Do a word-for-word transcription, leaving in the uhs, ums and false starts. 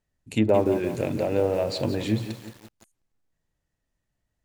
qui dans, le, dans, dans leur relation, mais juste